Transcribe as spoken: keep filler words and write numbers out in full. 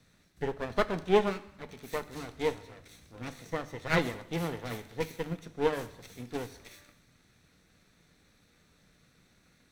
Pero cuando está con tierra hay que quitar primero la tierra, o sea, por más que sea, se raya, la tierra le raya. Entonces hay que tener mucho cuidado de esas pinturas.